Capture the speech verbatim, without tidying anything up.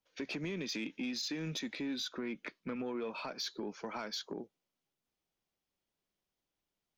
The community is zoned to Goose Creek Memorial High School for high school.